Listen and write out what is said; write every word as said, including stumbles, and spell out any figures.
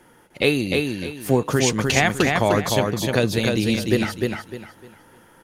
Hey, hey for Christian McCaffrey, McCaffrey card simply because Andy he's been, been, been